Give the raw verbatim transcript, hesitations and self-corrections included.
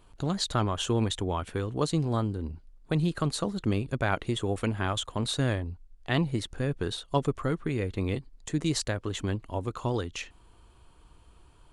The last time I saw Mister Whitefield was in London, when he consulted me about his orphan house concern, and his purpose of appropriating it to the establishment of a college.